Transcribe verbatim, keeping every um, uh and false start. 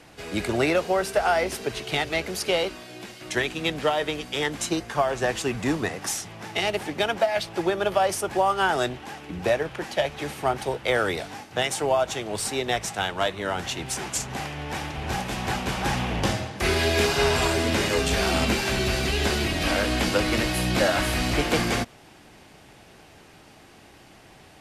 You can lead a horse to ice, but you can't make him skate. Drinking and driving antique cars actually do mix. And if you're going to bash the women of Islip Long Island, you better protect your frontal area. Thanks for watching. We'll see you next time right here on Cheap Seats. Good job. Start looking at stuff.